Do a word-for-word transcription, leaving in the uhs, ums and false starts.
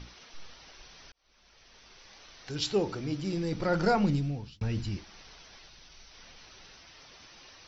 Ты что, комедийные программы не можешь найти?